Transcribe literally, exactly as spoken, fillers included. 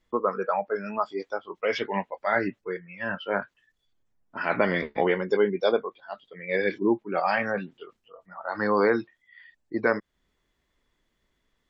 también le estamos pidiendo una fiesta sorpresa con los papás y pues mía, o sea, ajá, también obviamente para invitarte porque ajá, tú también eres del grupo y la vaina, el, el, el mejor amigo de él y también